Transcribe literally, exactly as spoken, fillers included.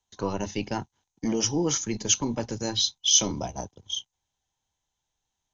discográfica, los huevos fritos con patatas son baratos.